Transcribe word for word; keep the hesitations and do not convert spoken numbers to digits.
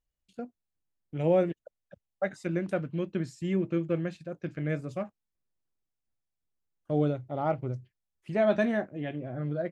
اللي هو العكس اللي انت بتنط بالسي وتفضل ماشي تقتل في الناس ده، صح؟ هو ده انا عارفه ده. في لعبه تانية يعني انا متاكد